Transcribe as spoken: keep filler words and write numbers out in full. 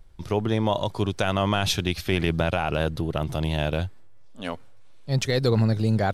probléma, akkor utána a második fél évben rá lehet durrantani erre. Jó. Én csak egy dolgom mondok Lingard